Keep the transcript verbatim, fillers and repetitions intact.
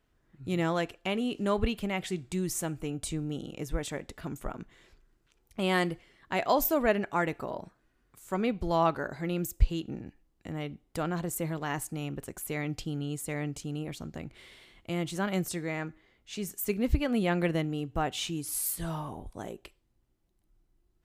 You know, like any, nobody can actually do something to me is where it started to come from. And I also read an article from a blogger. Her name's Peyton. And I don't know how to say her last name, but it's like Sarantini, Sarantini or something. And she's on Instagram. She's significantly younger than me, but she's so like